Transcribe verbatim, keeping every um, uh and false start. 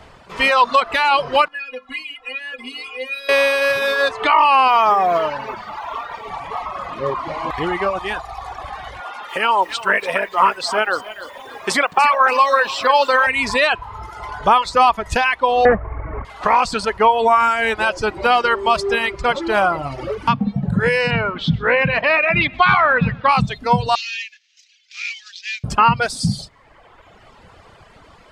Field, look out, one man to beat, and he is gone. Here we go again. Helm straight ahead behind the center. He's going to power and lower his shoulder, and he's in. Bounced off a tackle, crosses the goal line. That's another Mustang touchdown. Up, Grimm straight ahead, and he fires across the goal line. Thomas